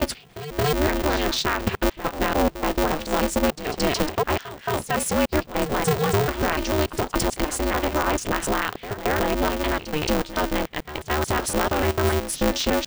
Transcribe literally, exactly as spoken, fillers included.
Last lap, early one and we do it, and it sounds like slobber, and it's